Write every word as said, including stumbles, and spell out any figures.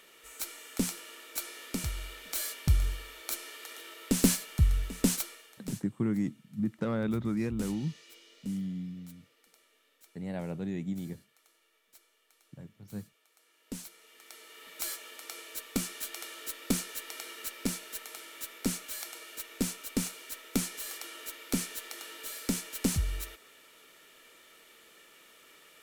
Te juro que yo estaba el otro día en la U y tenía laboratorio de química. La cosa es...